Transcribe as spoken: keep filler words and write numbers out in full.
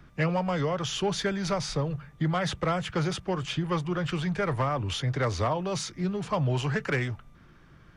é uma maior socialização e mais práticas esportivas durante os intervalos entre as aulas e no famoso recreio.